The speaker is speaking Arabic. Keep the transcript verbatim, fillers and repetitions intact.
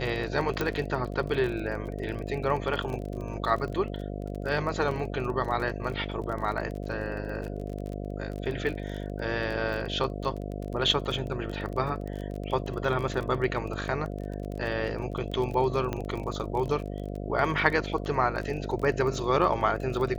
آه زي ما قلت لك انت هتتبل ال ميتين جرام فراخ المكعبات دول. آه مثلا ممكن ربع معلقه ملح، ربع معلقه آه فلفل، آه شطه، بلاش شطه عشان انت مش بتحبها، نحط بدلها مثلا بابريكا مدخنه، آه ممكن توم باودر، ممكن بصل باودر. واهم حاجه تحط معلقتين كوبايه زبادي صغيره او معلقتين زبادي